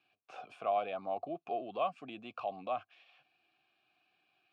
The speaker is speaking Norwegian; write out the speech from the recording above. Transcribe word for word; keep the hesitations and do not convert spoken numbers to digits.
fra Rema og Coop og Oda, fordi de kan det.